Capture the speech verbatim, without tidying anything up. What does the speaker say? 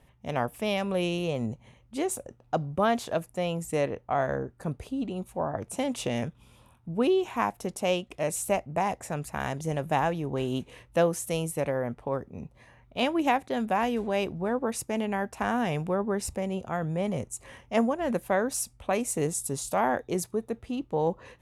and our family and just a bunch of things that are competing for our attention, we have to take a step back sometimes and evaluate those things that are important. And we have to evaluate where we're spending our time, where we're spending our minutes. And one of the first places to start is with the people